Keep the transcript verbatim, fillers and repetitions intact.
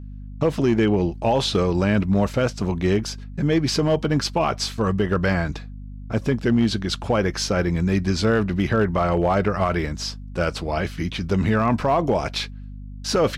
Hopefully they will also land more festival gigs and maybe some opening spots for a bigger band. I think their music is quite exciting and they deserve to be heard by a wider audience. That's why I featured them here on Prog Watch. So if